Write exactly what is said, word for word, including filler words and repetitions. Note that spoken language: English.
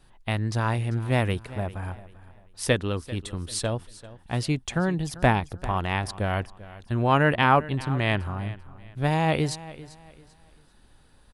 "And I am very clever," said Loki to himself as he turned his back upon Asgard and wandered out into Manheim. "Where is